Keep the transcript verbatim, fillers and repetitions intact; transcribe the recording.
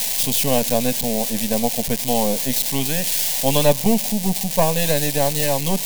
sociaux Internet ont évidemment complètement euh, explosé. On en a beaucoup beaucoup parlé l'année dernière, notamment